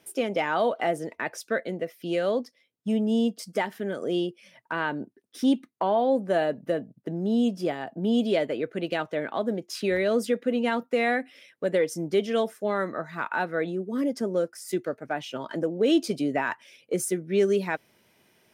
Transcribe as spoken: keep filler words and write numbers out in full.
stand out as an expert in the field, you need to definitely um, keep all the, the the media media that you're putting out there and all the materials you're putting out there, whether it's in digital form or however, you want it to look super professional. And the way to do that is to really have